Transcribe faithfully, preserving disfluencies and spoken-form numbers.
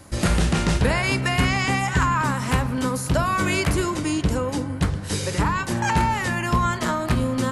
Baby, I have no story to be told, but I've heard one on you now.